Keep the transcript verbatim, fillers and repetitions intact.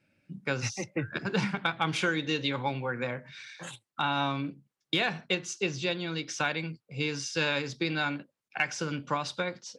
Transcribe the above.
because I'm sure you did your homework there. Um, yeah, it's it's genuinely exciting. He's uh, he's been an excellent prospect,